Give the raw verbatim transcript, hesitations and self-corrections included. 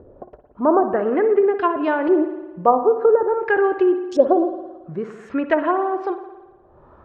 मम दैनन्दिनकार्याणि बहु सुलभं करोति इत्यहं विस्मितः आसम्।